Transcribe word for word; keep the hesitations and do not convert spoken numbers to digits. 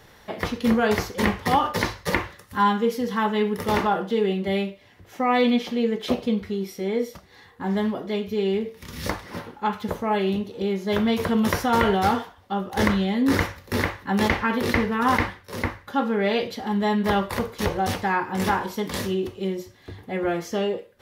chicken roast in a pot, and this is how they would go about doing. They fry initially the chicken pieces, and then what they do after frying is they make a masala of onions and then add it to that, cover it, and then they'll cook it like that, and that essentially is a roast. So